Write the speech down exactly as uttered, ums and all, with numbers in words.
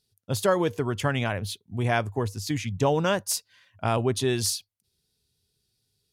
Let's start with the returning items. We have, of course, the sushi donut, uh, which is